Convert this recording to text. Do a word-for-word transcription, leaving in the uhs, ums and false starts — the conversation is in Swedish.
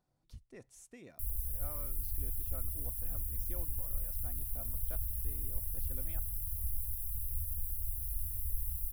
riktigt stel. Alltså. Jag skulle ut och köra en återhämtningsjogg bara och jag sprang i fem trettio i åtta kilometer.